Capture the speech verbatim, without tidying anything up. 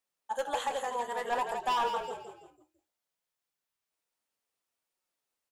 هتطلع حاجه ثانيه غير اللي انا كنتها عندكم.